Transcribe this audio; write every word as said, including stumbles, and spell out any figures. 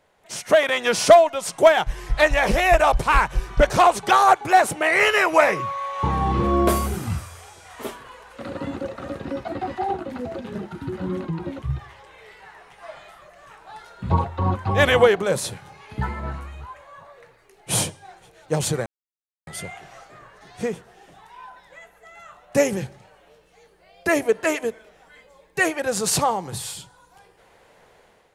straight and your shoulders square and your head up high, because God blessed me anyway. Anyway, bless you. Y'all sit down. Hey, David, David, David, David is a psalmist.